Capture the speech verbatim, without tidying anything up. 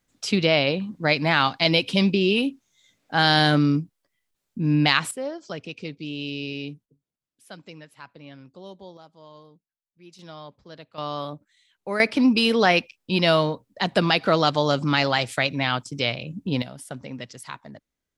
today, right now. And it can be um, massive. Like it could be something that's happening on a global level, regional, political, or it can be like, you know, at the micro level of my life right now today, you know, something that just happened